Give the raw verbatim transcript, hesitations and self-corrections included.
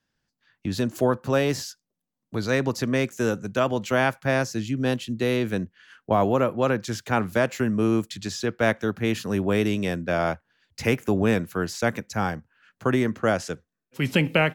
He was in fourth place, was able to make the the double draft pass, as you mentioned, Dave. And wow, what a what a just kind of veteran move to just sit back there patiently waiting and uh, take the win for a second time. Pretty impressive. If we think back